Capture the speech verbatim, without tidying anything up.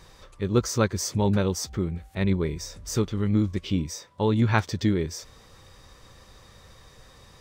It looks like a small metal spoon, anyways, so to remove the keys, all you have to do is